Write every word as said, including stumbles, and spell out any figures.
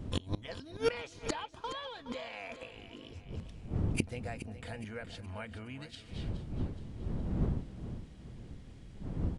in the messed up holiday. You think I can conjure up some margaritas?